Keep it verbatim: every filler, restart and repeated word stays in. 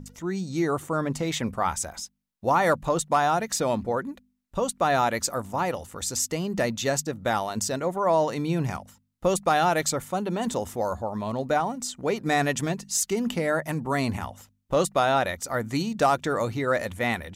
three-year fermentation process. Why are postbiotics so important? Postbiotics are vital for sustained digestive balance and overall immune health. Postbiotics are fundamental for hormonal balance, weight management, skin care, and brain health. Postbiotics are the Doctor Ohhira advantage